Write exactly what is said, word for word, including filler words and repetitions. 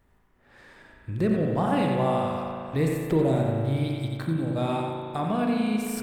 でも前はレストランに行くのがあまり好